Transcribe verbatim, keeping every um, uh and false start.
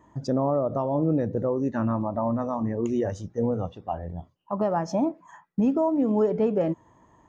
ကျွန်တော်ကတော့တာပေါင်းမြို့နယ်တတော်ဦးစီးဌာနမှာတာဝန်ထမ်းဆောင်နေဦးစီးရရှိတင်ဝဲစွာဖြစ်ပါတယ်ဗျဟုတ်ကဲ့ပါရှင်မိကုံးမြူငွေအဓိပ္ပာယ်